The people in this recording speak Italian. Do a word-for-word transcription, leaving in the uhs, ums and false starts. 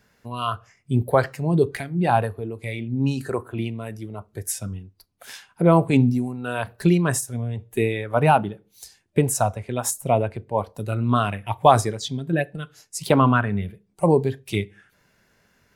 a in qualche modo cambiare quello che è il microclima di un appezzamento. Abbiamo quindi un clima estremamente variabile. Pensate che la strada che porta dal mare a quasi la cima dell'Etna si chiama Mare Neve, proprio perché